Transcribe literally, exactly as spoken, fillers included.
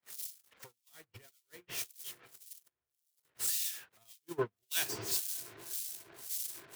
for my generation. Uh, we were blessed